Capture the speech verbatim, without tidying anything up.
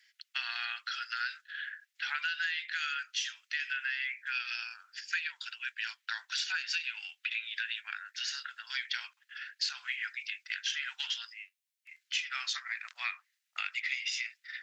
啊、呃，可能他的那一个酒店的那一个费用可能会比较高，可是它也是有便宜的地方的，只是可能会比较稍微远一点点。所以如果说你去到上海的话，啊、呃，你可以先